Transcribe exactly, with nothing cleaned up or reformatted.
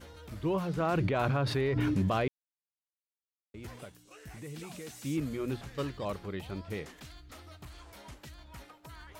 दो हज़ार ग्यारह से बाईस तक दिल्ली के तीन म्यूनिसिपल कॉरपोरेशन थे।